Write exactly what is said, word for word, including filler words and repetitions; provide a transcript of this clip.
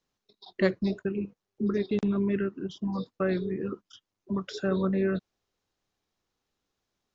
Technically, breaking a mirror is not five years, but seven years.